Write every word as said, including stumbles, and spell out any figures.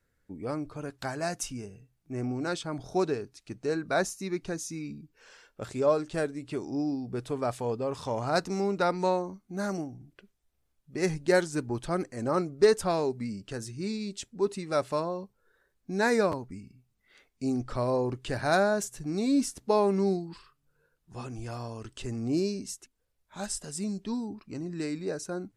گویان کار غلطیه، نمونهش هم خودت که دل بستی به کسی و خیال کردی که او به تو وفادار خواهد موند، اما نموند. به گرز بتان انان بتابی که از هیچ بتی وفا نیابی. این کار که هست نیست با نور، وان یار که نیست هست از این دور. یعنی لیلی اصلا